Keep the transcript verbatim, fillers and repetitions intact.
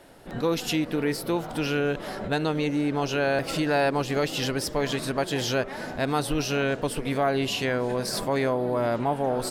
Gości i turystów, którzy będą mieli może chwilę możliwości, żeby spojrzeć, zobaczyć, że Mazurzy posługiwali się swoją mową,